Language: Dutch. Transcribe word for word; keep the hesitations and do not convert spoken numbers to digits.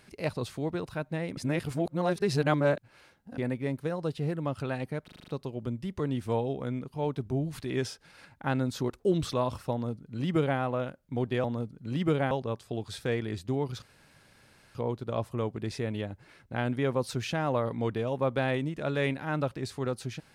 echt als voorbeeld gaat nemen. negen volk nul heeft deze naam. En ik denk wel dat je helemaal gelijk hebt dat er op een dieper niveau een grote behoefte is aan een soort omslag van het liberale model. Het liberaal dat volgens velen is doorgeschoten de afgelopen decennia naar een weer wat socialer model. Waarbij niet alleen aandacht is voor dat sociale